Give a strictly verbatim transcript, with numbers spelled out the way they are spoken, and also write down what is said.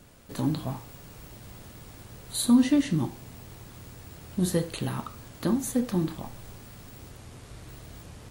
cet endroit, sans jugement. Vous êtes là, dans cet endroit.